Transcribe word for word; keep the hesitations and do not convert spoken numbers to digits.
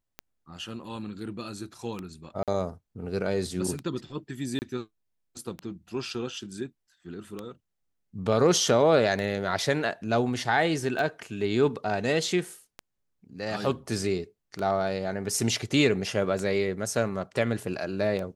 عشان اه من غير بقى زيت خالص بقى. اه، من غير اي بس زيوت. انت بتحط فيه زيت يا اسطى؟ بت- بترش رشه زيت في الاير فراير؟ برش اه، يعني عشان لو مش عايز الاكل يبقى ناشف، لا، ايوه. حط زيت. لو يعني بس مش كتير، مش هيبقى زي مثلا ما بتعمل في القلاية